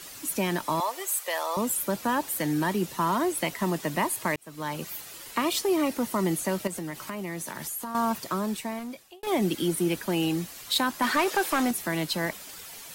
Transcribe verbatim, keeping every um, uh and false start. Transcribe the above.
Stand all the spills, slip-ups, and muddy paws that come with the best parts of life. Ashley high-performance sofas and recliners are soft, on-trend, and easy to clean. Shop the high-performance furniture